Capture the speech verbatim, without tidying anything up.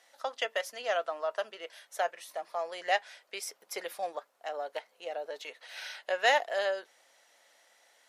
Xalq Cəbhəsini yaradanlardan biri Sabir Rüstəmxanlı ilə biz telefonla əlaqə yaradacağıq. Və